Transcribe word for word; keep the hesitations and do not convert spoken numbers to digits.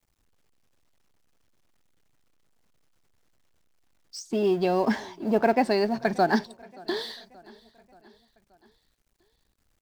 Sí, yo, yo creo que soy de esas personas.